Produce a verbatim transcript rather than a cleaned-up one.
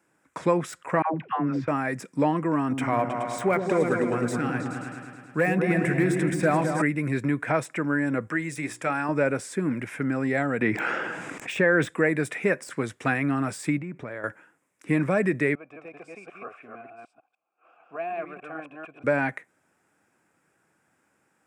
Close crowd on the sides, longer on top, swept over to one side. Randy introduced himself, greeting his new customer in a breezy style that assumed familiarity. Cher's Greatest Hits was playing on a C D player. He invited David to take a seat for a few minutes. Randy returned to the back.